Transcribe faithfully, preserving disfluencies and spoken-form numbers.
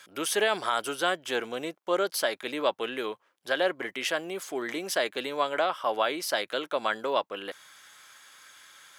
दुसऱ्या म्हाझुजांत जर्मनींत परत सायकली वापरल्यो, जाल्यार ब्रिटीशांनी फोल्डिंग सायकलीं वांगडा हवाई सायकल कमांडो वापरले.